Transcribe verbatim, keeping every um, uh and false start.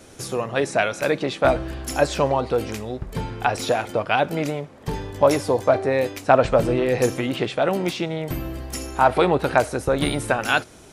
رستوران‌های سراسر کشور از شمال تا جنوب، از شرق تا غرب میریم، پای صحبت سرآشپزای حرفه‌ای کشورمون میشینیم، حرفای متخصصای این صنعت